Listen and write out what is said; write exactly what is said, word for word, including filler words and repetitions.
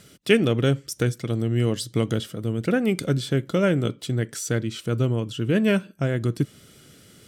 Dzień dobry, z tej strony Miłosz z bloga Świadomy Trening, a dzisiaj kolejny odcinek z serii Świadome Odżywienie, a jego tytuł